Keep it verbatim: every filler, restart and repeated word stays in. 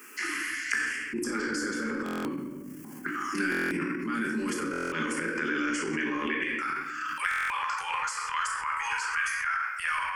Itse asiassa jos vertaan näin, mä en nyt muista, että Vettelillä ja Schumilla oli niitä, oli kolmetoista vai kolmetoista menikään. Joo,